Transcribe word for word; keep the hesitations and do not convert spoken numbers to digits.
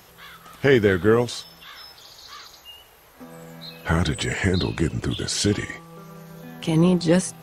Hey there, girls. How did you handle getting through the city? Kenny just